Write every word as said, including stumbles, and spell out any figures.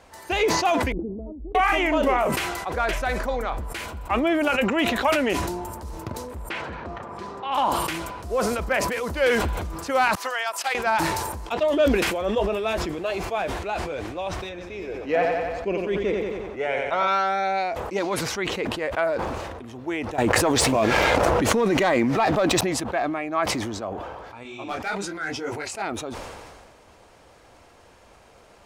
Say something! Buying, bruv! I'll go same corner. I'm moving like the Greek economy. Ah, oh, wasn't the best, but it'll do. Two out of three, I'll take that. I don't remember this one, I'm not going to lie to you, but ninety-five, Blackburn, last day of the season. Yeah. Scored a free kick. Yeah. Uh, yeah, it was a free kick, yeah. Uh, it was a weird day, because obviously Fun. before the game, Blackburn just needs a better Man United's result. Hey. Oh, my dad was the manager of West Ham, so...